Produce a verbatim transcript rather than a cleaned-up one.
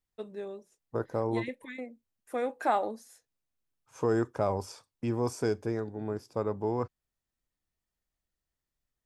Meu Deus. E Daquela aí foi, foi o caos. foi o caos. E você tem alguma história boa?